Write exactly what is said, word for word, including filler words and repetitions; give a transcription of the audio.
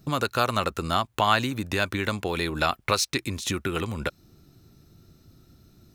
മതക്കാർ നടത്തുന്ന പാലി വിദ്യാപീഠം പോലെയുള്ള ട്രസ്റ്റ് ഇൻസ്റ്റിറ്റ്യൂട്ടുകളുമുണ്ട്.